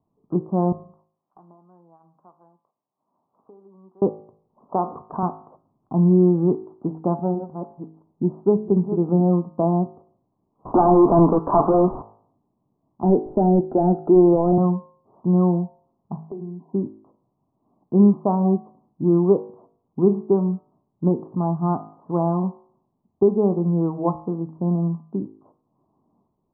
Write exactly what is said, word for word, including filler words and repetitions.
Return, a memory uncovered, saline drip, stub cut, a new route discovered. You slip into the railed bed, slide under covers. Outside Glasgow Royal, snow, a thin sheet. Inside, your wit, wisdom, makes my heart swell, bigger than your water-retaining feet.